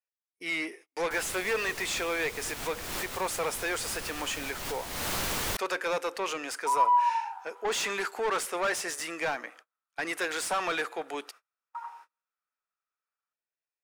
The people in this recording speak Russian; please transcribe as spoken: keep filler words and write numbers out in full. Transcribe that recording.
И благословенный ты человек, если ты просто расстаешься с этим очень легко. Кто-то когда-то тоже мне сказал, очень легко расставайся с деньгами. Они так же само легко будут